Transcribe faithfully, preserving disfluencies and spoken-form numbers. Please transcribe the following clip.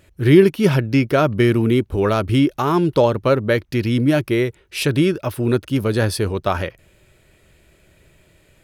ریڑھ کی ہڈی کا بیرونی پھوڑا بھی عام طور پر بیکٹیریمیا کے شدید عفونت کی وجہ سے ہوتا ہے۔